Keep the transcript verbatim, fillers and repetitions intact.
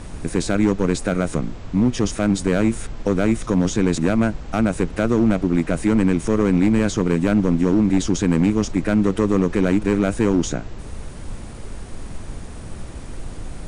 necesario. Por esta razón, muchos fans de A I F, o D A I F como se les llama, han aceptado una publicación en el foro en línea sobre Yang Dong-young y sus enemigos picando todo lo que Light Girl hace o usa.